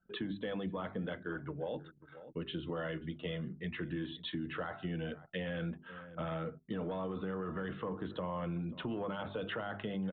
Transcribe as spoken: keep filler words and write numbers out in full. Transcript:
to Stanley Black and Decker DeWalt, which is where I became introduced to Track Unit. And, uh, you know, while I was there, we were very focused on tool and asset tracking,